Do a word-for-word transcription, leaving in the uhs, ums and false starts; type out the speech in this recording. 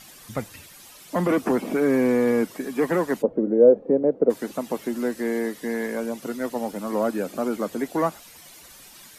Aparte. Hombre, pues eh, yo creo que posibilidades tiene, pero que es tan posible que, que haya un premio como que no lo haya, ¿sabes? La película